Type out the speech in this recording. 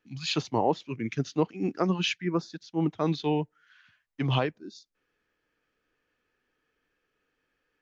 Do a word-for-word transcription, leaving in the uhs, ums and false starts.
muss ich das mal ausprobieren. Kennst du noch irgendein anderes Spiel, was jetzt momentan so im Hype ist?